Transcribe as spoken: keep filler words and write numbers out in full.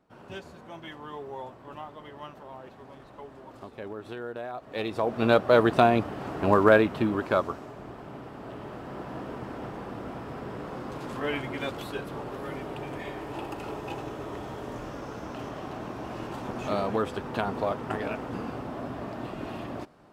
This is going to be real world. We're not going to be running for ice. We're going to use cold water. Okay, we're zeroed out. Eddie's opening up everything, and we're ready to recover. We're ready to get upset. That's what we're ready to do. Uh, where's the time clock? I got it.